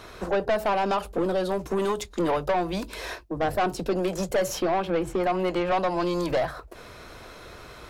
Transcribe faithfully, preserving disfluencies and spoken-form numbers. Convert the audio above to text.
Je ne pourrais pas faire la marche pour une raison ou pour une autre qui n'aurait pas envie. On va faire un petit peu de méditation. Je vais essayer d'emmener les gens dans mon univers.